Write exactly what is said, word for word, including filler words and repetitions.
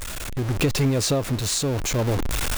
you'll be getting yourself into sore trouble.